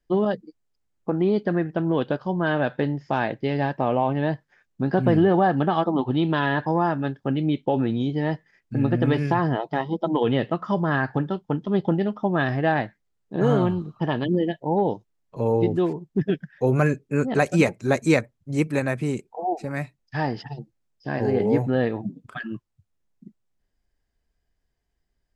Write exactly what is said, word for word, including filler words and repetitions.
รู้ว่าคนนี้จะเป็นตำรวจจะเข้ามาแบบเป็นฝ่ายเจรจาต่อรองใช่ไหมมันก็อืมเป็นเรื่องว่ามันต้องเอาตำรวจคนนี้มาเพราะว่ามันคนที่มีปมอย่างนี้ใช่ไหมอืมันก็จะไปสร้างสถามนการณ์ให้ตำรวจเนี่ยต้องเข้ามาคนต้องคนต้องเป็นคนที่ต้องเข้ามาให้ได้เอออ่มันขานาดนั้นเลยนะโอ้โอคิดดู ้โอ้มัน เนี่ยละเอียดละเอียดยิบเลยนะพี่โอ้ใช่ไหมใช่ใช่ใช่โอ้ละเอียดยิบเลยโอ้โหมัน